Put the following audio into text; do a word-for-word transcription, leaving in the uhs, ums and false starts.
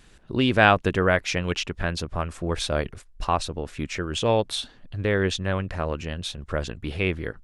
leave out the direction which depends upon foresight of possible future results, and there is no intelligence in present behavior.